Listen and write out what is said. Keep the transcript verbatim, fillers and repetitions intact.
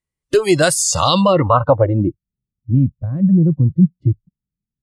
మీద సాంబారు మార్క పడింది. నీ ప్యాంటు మీద కొంచెం చెట్టు